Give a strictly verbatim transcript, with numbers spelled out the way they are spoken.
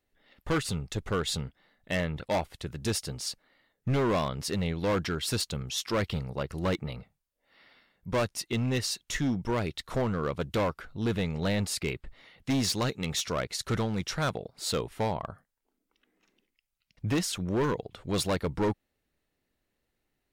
person to person, and off to the distance, neurons in a larger system striking like lightning. But in this too bright corner of a dark, living landscape, these lightning strikes could only travel so far. This world was like a broken